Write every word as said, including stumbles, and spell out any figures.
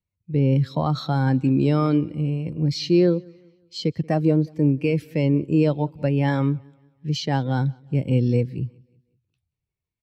בכוח הדמיון, הוא השיר שכתב יונתן גפן, אי ירוק בים, ושרה יעל לוי.